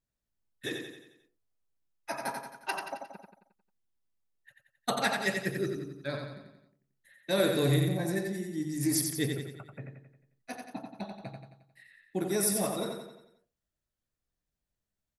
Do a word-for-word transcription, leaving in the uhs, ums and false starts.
Ai, meu Deus do céu. Não, eu tô rindo, mas é de, de desespero. Porque assim, ó,